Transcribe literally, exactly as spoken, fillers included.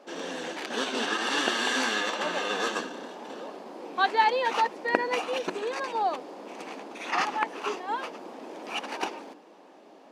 Rogerinho, eu tô te esperando aqui em cima, amor. Não vai subir, não?